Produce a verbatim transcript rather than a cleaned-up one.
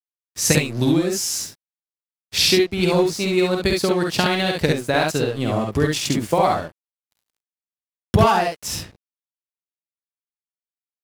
Saint Louis should be hosting the Olympics over China because that's a you know a bridge too far. But